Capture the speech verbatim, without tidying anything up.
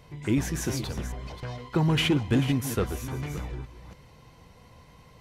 A C Systems, Commercial Building Services.